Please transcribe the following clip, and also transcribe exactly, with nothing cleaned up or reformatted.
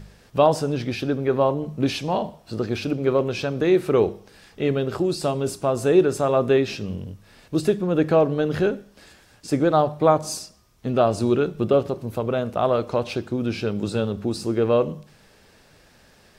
Was ist nicht geschrieben geworden? Lishma. Es ist doch geschrieben geworden, Hashem der Frau. Im Menchusam ist Paseres Aladation. Wo steht man mit der Kar Menche? Sie gewinnen auf Platz in der Asura, wo dort hat man verbrennt alle Kotsche Kudische, wo sie einen Pustel geworden.